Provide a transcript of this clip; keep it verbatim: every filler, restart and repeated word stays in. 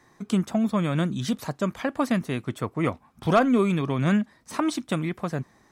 킨 청소년은 이십사 점 팔 퍼센트에 그쳤고요. 불안 요인으로는 삼십 점 일 퍼센트